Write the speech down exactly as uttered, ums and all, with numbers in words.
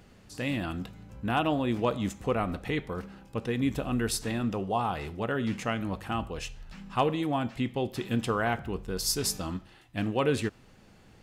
understand not only what you've put on the paper, but they need to understand the why. What are you trying to accomplish? How do you want people to interact with this system? And what is your